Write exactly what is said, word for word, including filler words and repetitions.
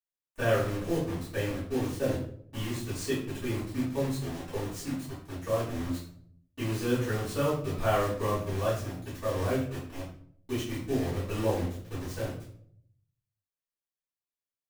Fair and important being before the Senate, he used to sit between two consuls upon the seats of the tribunes. He reserved for himself the power of granting license to travel out with him, which before had belonged to the Senate.